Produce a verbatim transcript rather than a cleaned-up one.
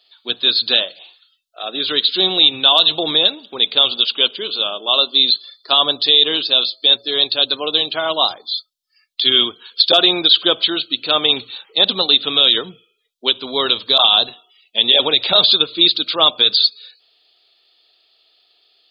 with this day. Uh, these are extremely knowledgeable men when it comes to the Scriptures. Uh, a lot of these commentators have spent their entire, devoted their entire lives to studying the Scriptures, becoming intimately familiar with the Word of God. And yet when it comes to the Feast of Trumpets,